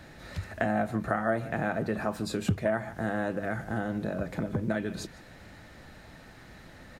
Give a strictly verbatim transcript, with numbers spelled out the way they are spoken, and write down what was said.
Uh, from Priory, uh, I did health and social care uh, there, and uh, kind of ignited us.